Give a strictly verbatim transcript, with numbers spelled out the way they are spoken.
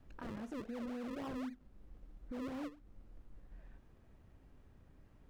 อ่านหนังสือพิมพ์เลยหรือยังรู้ไหม